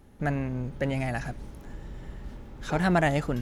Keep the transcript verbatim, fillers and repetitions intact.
มันเป็นยังไงล่ะครับเขาทำอะไรให้คุณ